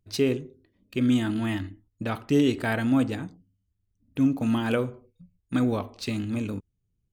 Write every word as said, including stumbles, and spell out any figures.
acel ki mia angwen dok tye i karamoja tung kumalo me wok ceng me lobo.